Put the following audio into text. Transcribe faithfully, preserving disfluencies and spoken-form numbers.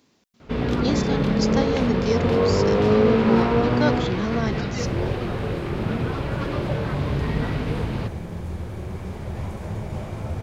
Если они постоянно дерутся у него, и как же наладиться?